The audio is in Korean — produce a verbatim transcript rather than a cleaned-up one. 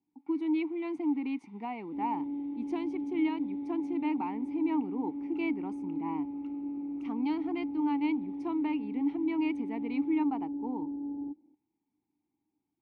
꾸준히 훈련생들이 증가해오다 이천십칠 년 육천칠백사십삼 명으로 크게 늘었습니다. 작년 한 해 동안은 육천백칠십일 명의 제자들이 훈련받았고